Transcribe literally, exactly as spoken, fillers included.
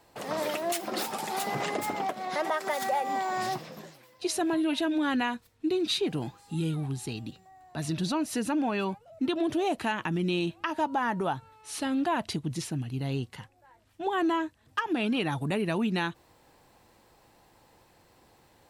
Chisamaliro cha mwana ndi ntchito yaikulu zedi. Pa zinthu zonse za moyo ndi munthu yekha amene akabadwa sangathe kudzisamalira yekha. Mwana amayenera kudalira wina